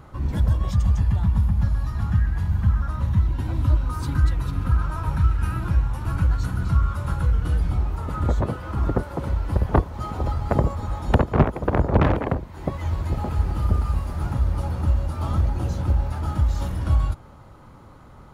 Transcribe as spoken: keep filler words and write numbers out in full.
Çatlamış çocuklar. Çek çek çek.